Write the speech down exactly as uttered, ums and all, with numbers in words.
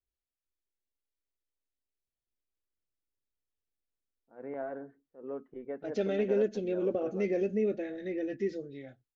अरे यार चलो ठीक है, फिर अच्छा, तुमने मैंने गलत गलत सुन लिया, समझा वो मतलब तो आपने बात। गलत नहीं बताया, मैंने गलत ही सुन लिया।